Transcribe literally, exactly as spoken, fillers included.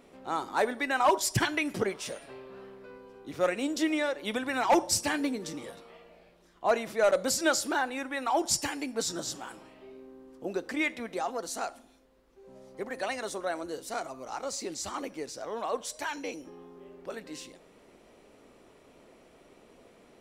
Uh, I will be an outstanding preacher. If you are an engineer, you will be an outstanding engineer. Or if you are a businessman, you will be an outstanding businessman. Unga creativity our sir. எப்படி கலைஞரை சொல்றாங்க வந்து sir அவர் அரசியல் சாணக்கியர் sir, outstanding politician.